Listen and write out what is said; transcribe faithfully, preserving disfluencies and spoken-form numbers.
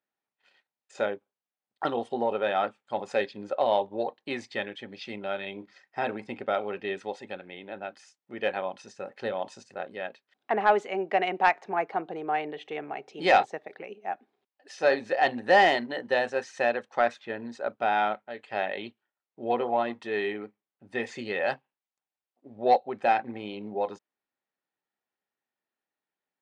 So an awful lot of A I conversations are, what is generative machine learning? How do we think about what it is? What's it going to mean? And that's, we don't have answers to that, clear answers to that yet. And how is it going to impact my company, my industry, and my team yeah. specifically? Yeah. So, and then there's a set of questions about, okay, what do I do this year? What would that mean? What does